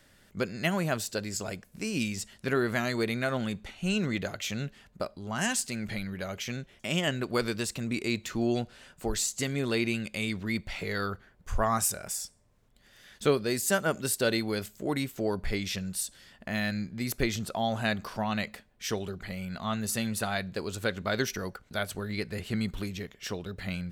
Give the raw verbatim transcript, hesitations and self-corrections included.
But now we have studies like these that are evaluating not only pain reduction, but lasting pain reduction, and whether this can be a tool for stimulating a repair process. So they set up the study with forty-four patients, and these patients all had chronic shoulder pain on the same side that was affected by their stroke. That's where you get the hemiplegic shoulder pain.